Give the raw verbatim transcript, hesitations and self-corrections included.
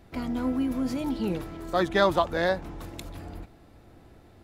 I know we was in here. Those girls up there,